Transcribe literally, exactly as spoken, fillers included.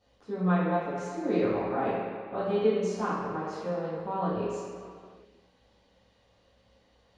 through my rough exterior all right, but they didn't stop at my sterling qualities.